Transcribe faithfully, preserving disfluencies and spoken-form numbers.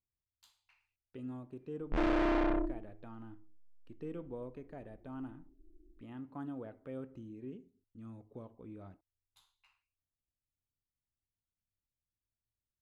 Pingo kitedo ki kado atona kitedo boo ki kado atona pien konyo wek pe otiri nyo okwok oyot.